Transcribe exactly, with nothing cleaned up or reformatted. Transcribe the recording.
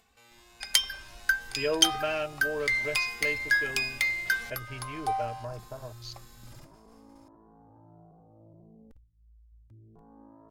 The old man wore a breastplate of gold, and he knew about my past.